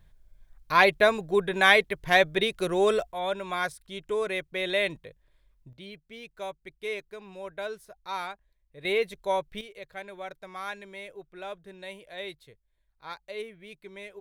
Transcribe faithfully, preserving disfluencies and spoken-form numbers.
Item good night fabric roll on mosquito repellent, D P cupcake moulds आ raise coffee एखन वर्तमानमे उपलब्ध नहि अछि आ एहि वीकमे उपलब्ध हेतैक।